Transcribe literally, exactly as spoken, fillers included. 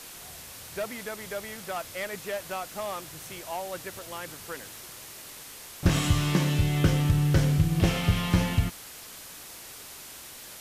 w w w dot anajet dot com to see all the different lines of printers.